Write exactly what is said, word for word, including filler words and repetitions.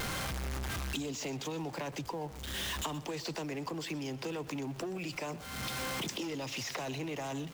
y el Centro Democrático han puesto también en conocimiento de la opinión pública y de la fiscal general